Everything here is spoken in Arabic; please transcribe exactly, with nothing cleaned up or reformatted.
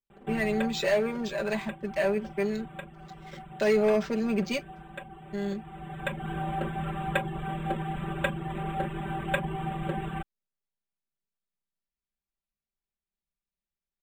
يعني مش قوي، مش قادرة احدد قوي الفيلم. طيب هو فيلم جديد؟ مم.